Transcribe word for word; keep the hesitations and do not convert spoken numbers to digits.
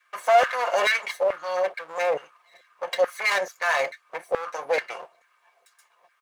Her father arranged for her to marry, but her fiance died before the wedding.